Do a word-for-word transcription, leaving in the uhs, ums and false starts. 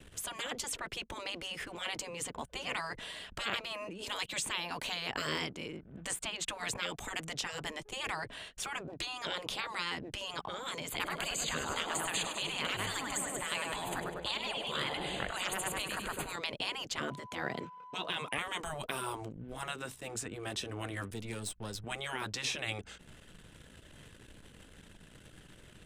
So not just for people maybe who want to do musical theater, but I mean, you know, like you're saying, okay, uh, the stage door is now part of the job in the theater. Sort of being on camera, being on is everybody's job now with social media. I feel like this is valuable for anyone who has to make a perform in any job that they're in. Well, um, I remember um, one of the things that you mentioned in one of your videos was when you're auditioning,